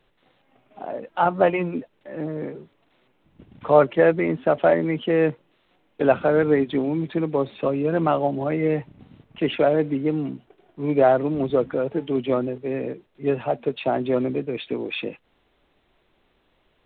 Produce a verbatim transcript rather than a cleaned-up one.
اولین کارکرد این سفر اینه که بالاخره رئیس جمهور میتونه با سایر مقام‌های کشور دیگه رو در رو مذاکرات دو جانبه یا حتی چند جانبه داشته باشه.